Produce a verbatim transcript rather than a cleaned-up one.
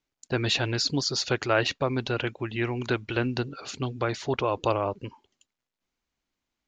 Der Mechanismus ist vergleichbar mit der Regulierung der Blendenöffnung bei Fotoapparaten.